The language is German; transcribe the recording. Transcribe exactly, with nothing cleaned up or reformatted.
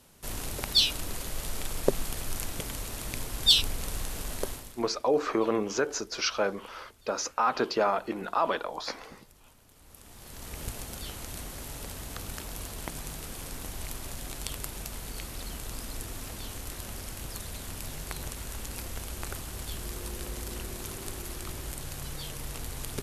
Ich muss aufhören, Sätze zu schreiben. Das artet ja in Arbeit aus.